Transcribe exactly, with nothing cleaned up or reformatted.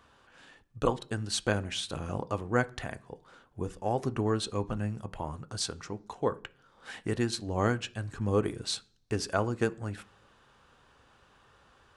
built in the Spanish style of a rectangle, with all the doors opening upon a central court. It is large and commodious, is elegantly